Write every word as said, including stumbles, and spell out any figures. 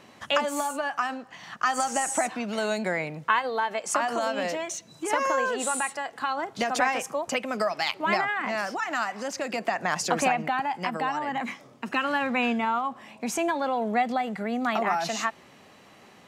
It's, I love it. I'm. I love that preppy blue and green. I love it. So I collegiate. Love it. Yes. So collegiate. You going back to college? That's going right. Back to school? Taking my girl back. Why no. not? Yeah. Why not? Let's go get that master's. Okay, I've got to. I've got to let. Every, I've got to let everybody know you're seeing a little red light, green light oh, action happen.